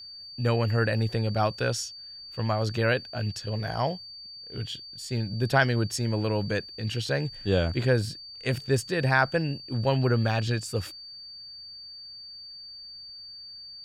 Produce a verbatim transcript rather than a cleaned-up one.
no one heard anything about this from Myles Garrett until now, which seemed the timing would seem a little bit interesting. Yeah. Because if this did happen, one would imagine it's the